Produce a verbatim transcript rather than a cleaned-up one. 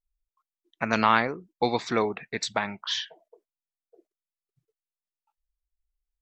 and the Nile overflowed its banks.